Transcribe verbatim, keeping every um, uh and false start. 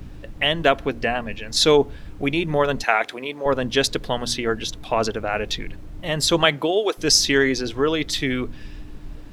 end up with damage. And so we need more than tact. We need more than just diplomacy or just a positive attitude. And so my goal with this series is really to